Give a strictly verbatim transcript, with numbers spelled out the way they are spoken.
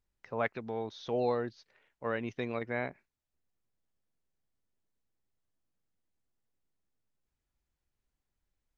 collectibles, swords, or anything like that?